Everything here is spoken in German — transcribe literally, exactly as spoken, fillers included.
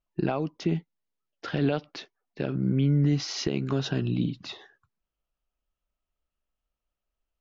Laute trällert der Minnesänger sein Lied.